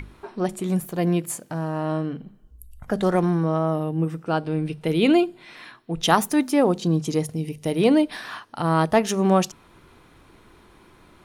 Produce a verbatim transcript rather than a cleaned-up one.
«Властелин страниц», в котором мы выкладываем викторины. Участвуйте, очень интересные викторины. Также вы можете